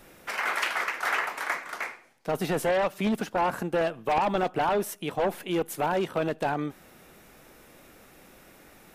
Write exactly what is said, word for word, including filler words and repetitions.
Das ist ein sehr vielversprechender, warmer Applaus. Ich hoffe, ihr zwei könnt dem